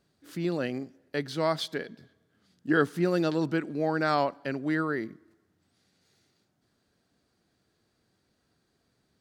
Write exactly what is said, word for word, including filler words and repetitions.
feeling exhausted. You're feeling a little bit worn out and weary.